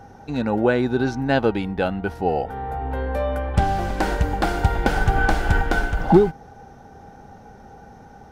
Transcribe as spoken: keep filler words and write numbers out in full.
in a way that has never been done before. We'll